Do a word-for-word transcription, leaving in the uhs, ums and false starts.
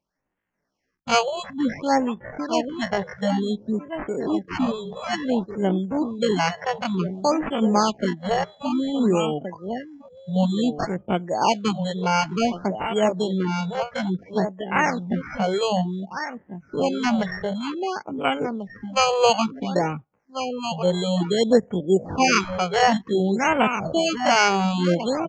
הרוב בכלל הצטרף בהצדלית מקצועית מהירה והתלמדות בלהקת המחול של מרת'ה ג'קס בניו יורק. מונית שפגעה בה במעבר חצייה במערת המתנתער בחלום, אומנם החרימה אבל כבר לא רצדה. ולעודד את רוחה אחרי התאונה לקחו את ההורים